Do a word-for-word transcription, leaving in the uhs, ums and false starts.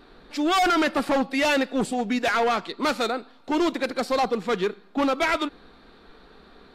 chuona metofautiane kuhusu bid'a wake. Mathalan kunuti katika salatu al-fajr, kuna baadhi